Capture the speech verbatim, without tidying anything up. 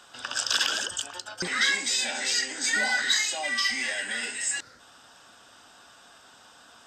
Jesus is like G M A.